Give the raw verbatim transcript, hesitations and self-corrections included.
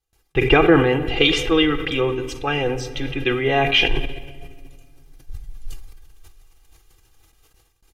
The government hastily repealed its plans due to the reaction.